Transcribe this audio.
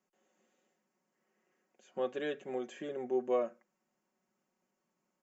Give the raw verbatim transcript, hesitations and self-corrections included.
смотреть мультфильм буба